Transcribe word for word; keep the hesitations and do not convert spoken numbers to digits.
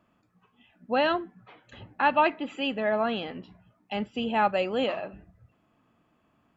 Well, I'd like to see their land, and see how they live.